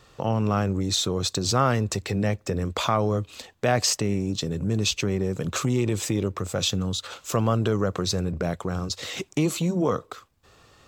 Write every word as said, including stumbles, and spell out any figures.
online resource designed to connect and empower backstage and administrative and creative theater professionals from underrepresented backgrounds. If you work